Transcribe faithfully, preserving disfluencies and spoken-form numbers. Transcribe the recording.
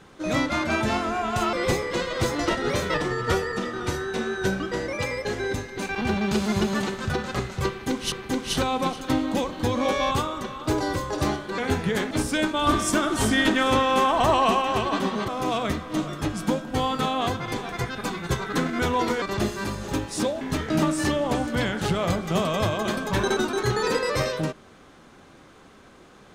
Puxava corcoroma Enke se man sam sinja Zbog mona melove Soma some žana